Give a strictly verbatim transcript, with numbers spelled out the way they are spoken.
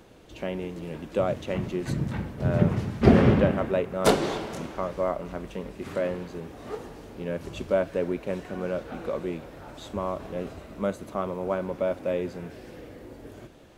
Training, you know, your diet changes, um, you know, you don't have late nights, you can't go out and have a drink with your friends, and you know, if it's your birthday weekend coming up, you've got to be smart. You know, most of the time I'm away on my birthdays, and